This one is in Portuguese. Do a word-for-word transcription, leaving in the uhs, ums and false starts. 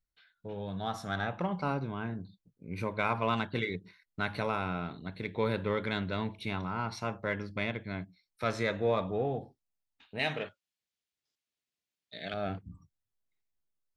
Pô, nossa, mas não é aprontado demais. Jogava lá naquele, naquela, naquele corredor grandão que tinha lá, sabe, perto dos banheiros, que né, fazia gol a gol. Lembra? Era.